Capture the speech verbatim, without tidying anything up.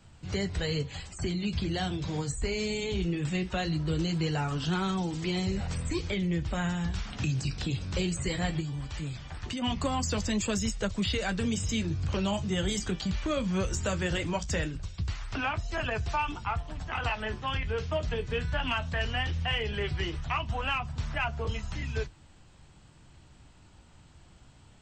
Peut-être c'est lui qui l'a engrossé, il ne veut pas lui donner de l'argent, ou bien si elle n'est pas éduquée, elle sera déroutée. Pire encore, certaines choisissent d'accoucher à domicile, prenant des risques qui peuvent s'avérer mortels. Lorsque les femmes accouchent à la maison, le taux de décès maternel est élevé. En voulant accoucher à domicile, le